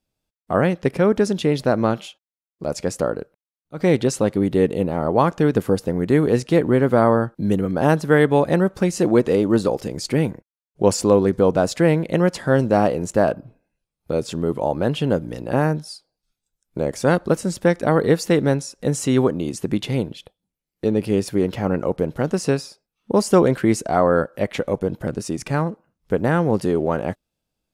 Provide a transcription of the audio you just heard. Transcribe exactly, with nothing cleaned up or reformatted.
All right, the code doesn't change that much. Let's get started. Okay, just like we did in our walkthrough, the first thing we do is get rid of our minimum ads variable and replace it with a resulting string. We'll slowly build that string and return that instead. Let's remove all mention of min ads. Next up, let's inspect our if statements and see what needs to be changed. In the case we encounter an open parenthesis, we'll still increase our extra open parentheses count, but now we'll do one extra.